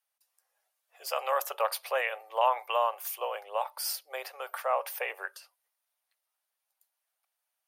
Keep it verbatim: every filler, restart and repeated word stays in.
His unorthodox play and long blonde flowing locks made him a crowd favorite.